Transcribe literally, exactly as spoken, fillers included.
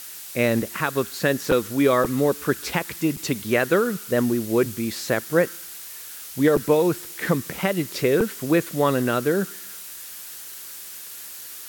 and have a sense of we are more protected together than we would be separate. We are both competitive with one another,